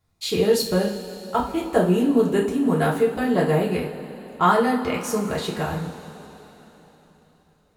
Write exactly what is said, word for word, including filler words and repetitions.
Shares پر اپنے طویل مدتی منافع پر لگائے گئے اعلی ٹیکسوں کا شکار ہوں۔